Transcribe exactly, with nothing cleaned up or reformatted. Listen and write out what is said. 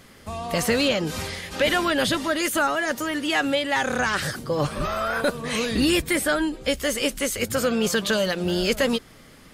Te hace bien. Pero bueno, yo por eso ahora todo el día me la rasco. Y este son, este es, este es, estos son mis ocho de la mi, esta es mi